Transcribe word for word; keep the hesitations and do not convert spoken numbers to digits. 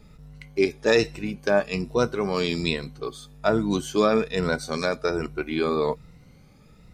Está escrita en cuatro movimientos, algo usual en las sonatas del período.